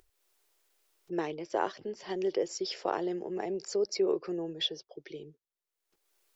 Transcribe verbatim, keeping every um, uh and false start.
Meines Erachtens handelt es sich vor allem um ein sozioökonomisches Problem.